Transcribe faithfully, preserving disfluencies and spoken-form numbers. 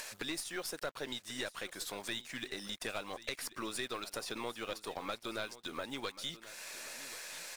Blessure cet après-midi après que son véhicule ait littéralement explosé dans le stationnement du restaurant McDonald's de Maniwaki.